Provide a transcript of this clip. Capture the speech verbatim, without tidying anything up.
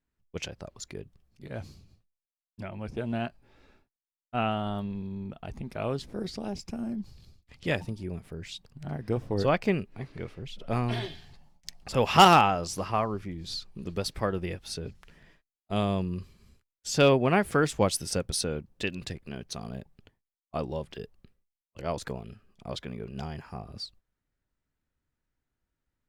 which I thought was good. Yeah. No, I'm with you on that. Um, I think I was first last time. Yeah, I think you went first. All right, go for it. So I can I can go first. Um, so ha's the ha reviews, the best part of the episode. Um, so when I first watched this episode, didn't take notes on it. I loved it. Like I was going, I was gonna go nine ha's.